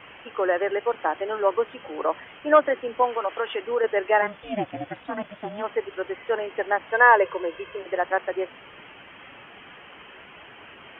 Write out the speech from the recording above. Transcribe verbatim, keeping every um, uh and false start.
e averle portate in un luogo sicuro. Inoltre si impongono procedure per garantire che le persone bisognose di protezione internazionale come vittime della tratta di esseri